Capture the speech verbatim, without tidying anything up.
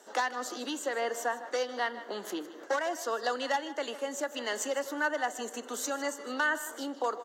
y viceversa tengan un fin. Por eso, la Unidad de Inteligencia Financiera es una de las instituciones más importantes